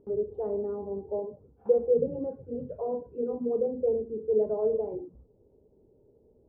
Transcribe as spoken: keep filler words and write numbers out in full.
China, Hong Kong. They're sailing in a fleet of you know more than ten people at all times.